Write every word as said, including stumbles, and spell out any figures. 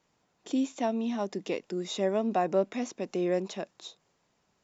Please Tell Me How to get to Sharon Bible Presbyterian Church